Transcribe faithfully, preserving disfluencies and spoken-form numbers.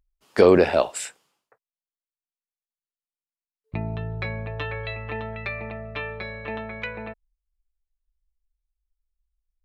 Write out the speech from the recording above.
Go to health.